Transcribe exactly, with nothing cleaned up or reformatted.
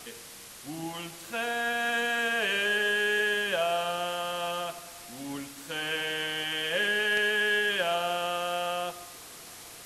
Ultrea, Ultrea.